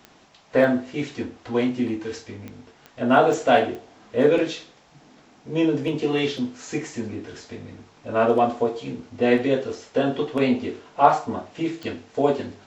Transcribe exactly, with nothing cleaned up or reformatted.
ten, fifteen, twenty liters per minute. Another study, average minute ventilation sixteen liters per minute. Another one fourteen, diabetes ten to twenty, asthma fifteen, fourteen,